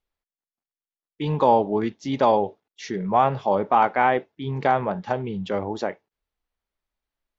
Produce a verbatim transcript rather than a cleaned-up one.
邊個會知道荃灣海霸街邊間雲吞麵最好食